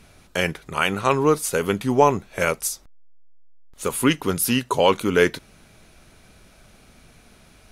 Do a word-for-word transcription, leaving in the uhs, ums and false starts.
and nine hundred seventy-one hertz. The frequency calculated